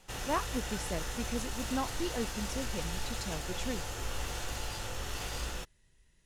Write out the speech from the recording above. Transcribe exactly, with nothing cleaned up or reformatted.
That would be said because it would not be open to him to tell the truth.